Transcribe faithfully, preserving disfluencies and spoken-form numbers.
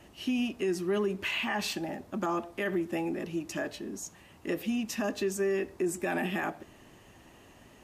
He is really passionate about everything that he touches. If he touches it, it's gonna happen.